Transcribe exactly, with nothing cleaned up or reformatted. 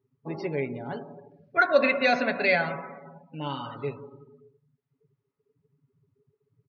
ഗുണിച്ചു കഴിഞ്ഞാൽ ഇവിടെ പൊതുവ്യത്യാസം എത്രയാ? നാല്.